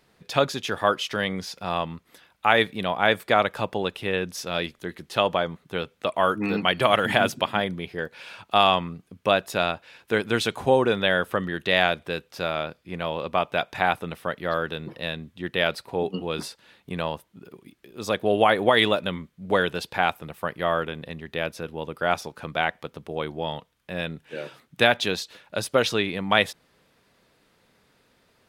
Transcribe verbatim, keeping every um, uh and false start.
It tugs at your heartstrings. Um, I've, you know, I've got a couple of kids. Uh, you, you could tell by the the art mm. that my daughter has behind me here. Um, but uh, there, there's a quote in there from your dad that uh, you know, about that path in the front yard, and, and your dad's quote was, you know, it was like, well, why why are you letting him wear this path in the front yard? And and your dad said, well, the grass will come back, but the boy won't. And yeah. that just, especially in my